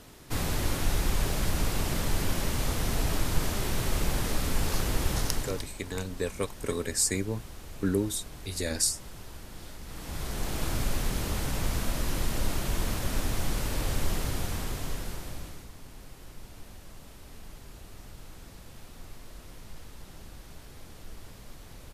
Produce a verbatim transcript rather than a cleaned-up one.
Original de rock progresivo, blues y jazz.